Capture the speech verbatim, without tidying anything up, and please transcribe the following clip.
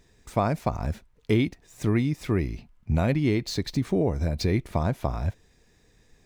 five five, eight three three, nine eight six four. That's eight five five,